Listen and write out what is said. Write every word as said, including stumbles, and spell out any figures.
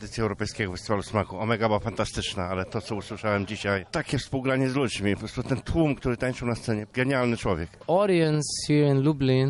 Edycja Europejskiego Festiwalu Smaku. Omega była fantastyczna, ale to, co usłyszałem dzisiaj, takie współgranie z ludźmi, po prostu ten tłum, który tańczył na scenie, genialny człowiek. Audience here in Lublin